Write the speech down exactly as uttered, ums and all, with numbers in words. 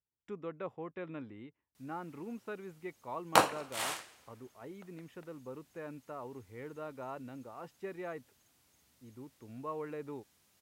ಇಷ್ಟು ದೊಡ್ಡ ಹೋಟೆಲ್ನಲ್ಲಿ ನಾನ್ ರೂಮ್ ಸರ್ವಿಸ್ಗೆ ಕಾಲ್ ಮಾಡಿದಾಗ ಅದು ಐದು ನಿಮಿಷದಲ್ಲಿ ಬರುತ್ತೆ ಅಂತ ಅವ್ರು ಹೇಳ್ದಾಗ ನಂಗ್ ಆಶ್ಚರ್ಯ ಆಯ್ತು. ಇದು ತುಂಬಾ ಒಳ್ಳೇದು.